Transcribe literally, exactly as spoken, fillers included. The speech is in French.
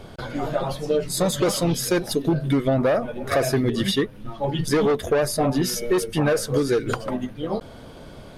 cent soixante-sept route de Vendat, tracé modifié, zéro trois, cent dix Espinasse-Vozelle.